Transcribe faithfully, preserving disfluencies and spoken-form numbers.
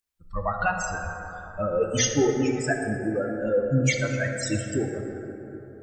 провокация, и что не обязательно было уничтожать все